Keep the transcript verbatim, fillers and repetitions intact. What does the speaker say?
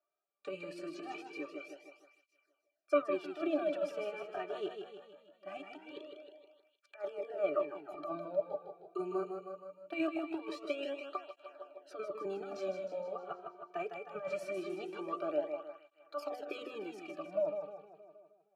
という数字が必要です。つまりひとりの女性あたりだいたいふたりぐらいの子供を産むということをしていると、その国の人口はだいたい同じ水準に保たれるとされているんですけども、